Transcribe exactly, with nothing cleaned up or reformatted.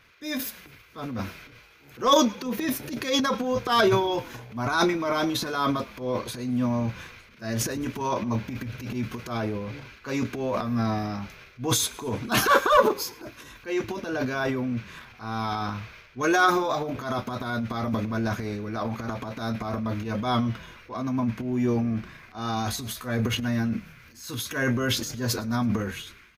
fifty, paano ba? Road to fifty K na po tayo. Maraming maraming salamat po sa inyo. Dahil sa inyo po, magpi-fifty K po tayo. Kayo po ang uh, boss ko. Kayo po talaga yung uh, wala ho akong karapatan para magmalaki. Wala akong karapatan para magyabang. Kung ano man po yung uh, subscribers na yan. Subscribers is just a numbers.